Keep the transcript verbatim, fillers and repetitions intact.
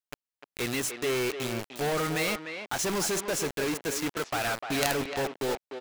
en este informe. Hacemos estas entrevistas siempre para ampliar un poco